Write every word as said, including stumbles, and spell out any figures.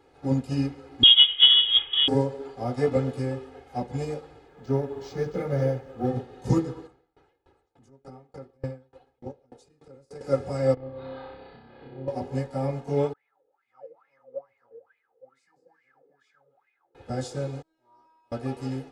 उनकी वो आगे बढ़ के अपने जो क्षेत्र में है वो खुद जो काम करते हैं वो अच्छी तरह से कर पाए और वो अपने काम को पैशन आगे की